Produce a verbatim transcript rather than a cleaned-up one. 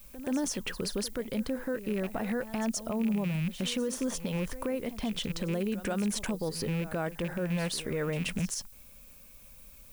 The message was whispered into her ear by her aunt's own woman as she was listening with great attention to Lady Drummond's troubles in regard to her nursery arrangements.